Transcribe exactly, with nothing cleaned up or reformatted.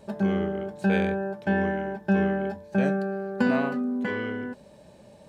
둘, 셋, 둘, 둘, 셋, 하나, 둘.